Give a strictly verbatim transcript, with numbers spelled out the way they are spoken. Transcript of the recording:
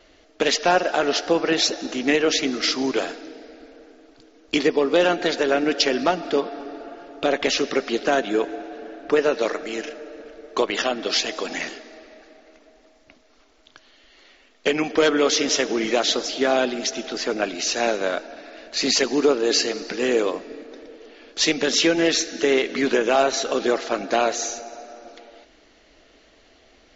Prestar a los pobres dinero sin usura y devolver antes de la noche el manto para que su propietario pueda dormir cobijándose con él. En un pueblo sin seguridad social institucionalizada, sin seguro de desempleo, sin pensiones de viudedad o de orfandad,